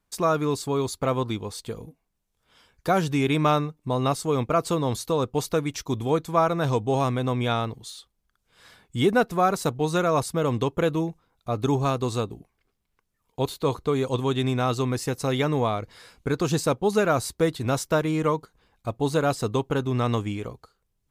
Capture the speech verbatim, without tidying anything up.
slávil svojou spravodlivosťou. Každý Riman mal na svojom pracovnom stole postavičku dvojtvárneho boha menom Janus. Jedna tvár sa pozerala smerom dopredu a druhá dozadu. Od tohto je odvodený názov mesiaca január, pretože sa pozerá späť na starý rok a pozerá sa dopredu na nový rok.